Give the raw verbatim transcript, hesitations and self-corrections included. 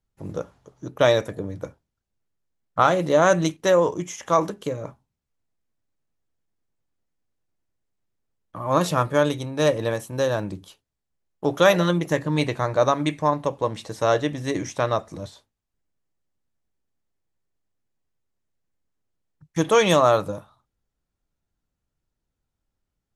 Bunda Ukrayna takımıydı. Hayır ya, ligde o üç üç kaldık ya. Ona Şampiyon Ligi'nde elemesinde elendik. Ukrayna'nın bir takımıydı kanka. Adam bir puan toplamıştı sadece. Bizi üç tane attılar. Kötü oynuyorlardı.